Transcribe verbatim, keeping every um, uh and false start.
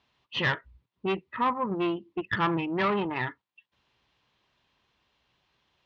you'd probably become a millionaire.